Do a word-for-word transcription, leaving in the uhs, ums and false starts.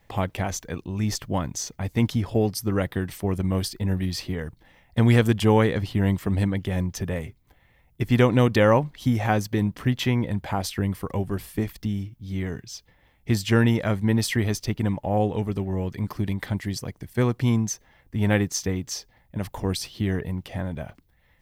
podcast at least once. I think he holds the record for the most interviews here, and we have the joy of hearing from him again today. If you don't know Daryl, he has been preaching and pastoring for over fifty years. His journey of ministry has taken him all over the world, including countries like the Philippines, the United States, and of course here in Canada.